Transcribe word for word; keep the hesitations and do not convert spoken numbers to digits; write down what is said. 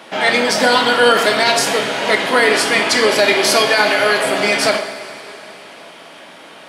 And he was down to earth, and that's the, the greatest thing too, is that he was so down to earth for being such